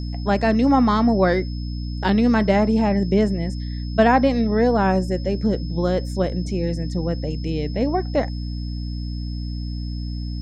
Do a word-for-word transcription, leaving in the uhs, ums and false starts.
Like, I knew my mom would work. I knew my daddy had a business, but I didn't realize that they put blood, sweat, and tears into what they did. They worked their